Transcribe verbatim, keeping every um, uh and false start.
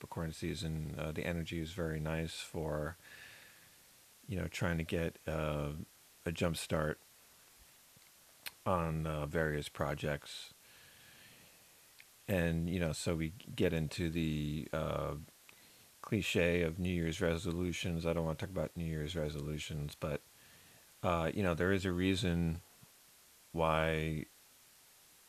Capricorn season. Uh, the energy is very nice for, you know, trying to get uh, a jump start on uh, various projects. And, you know, so we get into the uh, cliche of New Year's resolutions. I don't want to talk about New Year's resolutions, but, uh, you know, there is a reason why